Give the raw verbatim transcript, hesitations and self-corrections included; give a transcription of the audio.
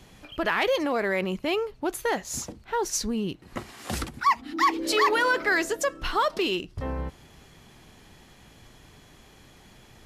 But I didn't order anything. What's this? How sweet. Gee willikers, it's a puppy!